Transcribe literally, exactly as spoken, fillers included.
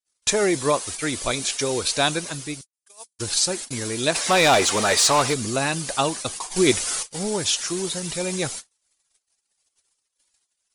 Terry brought the three pints Joe was standing, and big the sight nearly left my eyes when I saw him land out a quid. Oh, as true as I'm telling you.